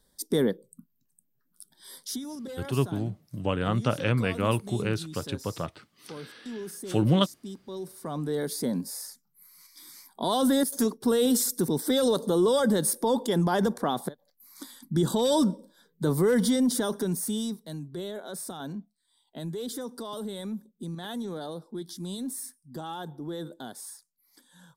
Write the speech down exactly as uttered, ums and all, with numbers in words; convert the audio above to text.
În legătură cu varianta M egal cu E supracip pătrat. Formula All this took place to fulfill what the Lord had spoken by the prophet. Behold, the virgin shall conceive and bear a son, and they shall call him Emmanuel, which means God with us.